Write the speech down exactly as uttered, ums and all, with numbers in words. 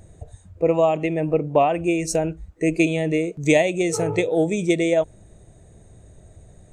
ਪਰਿਵਾਰ ਦੇ ਮੈਂਬਰ ਬਾਹਰ ਗਏ ਸਨ ਤੇ ਕਈਆਂ ਦੇ ਵਿਆਹੇ ਗਏ ਸਨ ਤੇ ਉਹ ਵੀ ਜਿਹੜੇ ਆ